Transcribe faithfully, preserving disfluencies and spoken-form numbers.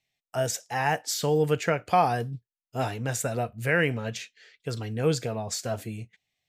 us at Soul of a Truck Pod. Oh, I messed that up very much because my nose got all stuffy.